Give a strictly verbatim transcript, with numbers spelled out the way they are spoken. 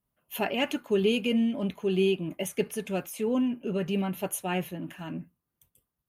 Verehrte Kolleginnen und Kollegen, es gibt Situationen, über die man verzweifeln kann.